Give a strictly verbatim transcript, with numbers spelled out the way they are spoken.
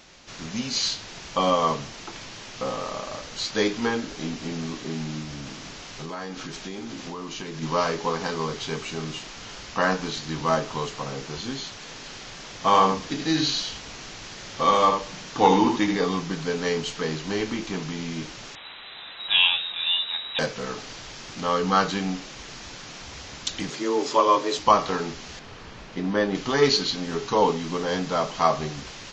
this uh, uh, statement in, in, in line fifteen, where we say divide, equal, handle exceptions, parenthesis, divide, close parenthesis, um, it is uh, polluting a little bit the namespace. Maybe it can be better. Now imagine if you follow this pattern in many places in your code, you're going to end up having